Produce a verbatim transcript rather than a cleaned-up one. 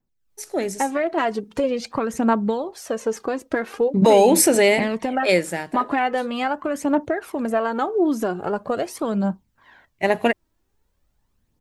as É coisas. verdade. Tem gente que coleciona bolsa, essas coisas, perfume. Bolsas, É, é, eu tenho uma, uma cunhada exatamente. minha, ela coleciona perfumes. Ela não usa, ela coleciona. Ela